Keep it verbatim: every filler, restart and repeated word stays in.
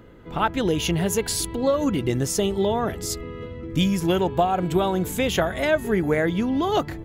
Population has exploded in the Saint Lawrence. These little bottom-dwelling fish are everywhere you look.